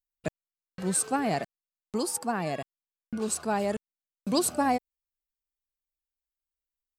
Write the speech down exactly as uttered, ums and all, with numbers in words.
Blue Squire, Blue Squire, Blue Squire, Blue Squire.